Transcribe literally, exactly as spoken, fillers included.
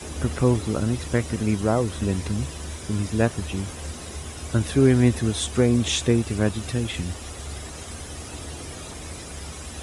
proposal unexpectedly roused Linton from his lethargy and threw him into a strange state of agitation.